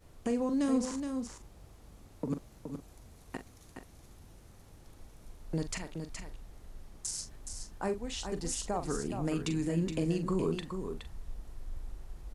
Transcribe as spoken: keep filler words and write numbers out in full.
They will know, they will know. An attack, an attack. I wish the I discovery, wish the discovery may do them any good. Any good.